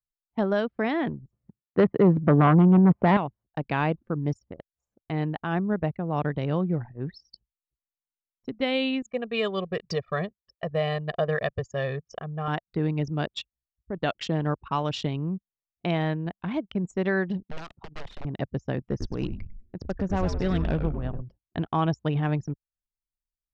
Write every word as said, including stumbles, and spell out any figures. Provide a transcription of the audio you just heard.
Hello, friends. This is Belonging in the South, a guide for misfits. And I'm Rebecca Lauderdale, your host. Today's going to be a little bit different than other episodes. I'm not doing as much production or polishing, and I had considered not publishing an episode this week. It's because I was feeling overwhelmed and honestly having some